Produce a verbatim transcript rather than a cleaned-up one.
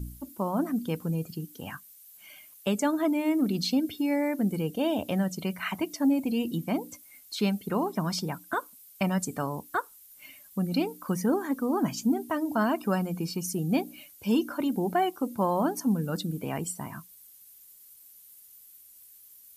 쿠폰 함께 보내드릴게요. 애정하는 우리 지엠피어 분들에게 에너지를 가득 전해드릴 이벤트 지엠피로 영어 실력 업, 에너지도 업! 오늘은 고소하고 맛있는 빵과 교환해 드실 수 있는 베이커리 모바일 쿠폰 선물로 준비되어 있어요.